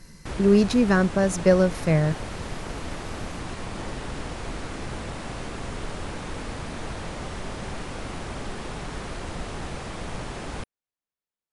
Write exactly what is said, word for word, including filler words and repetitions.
Luigi Vampa's Bill of Fare.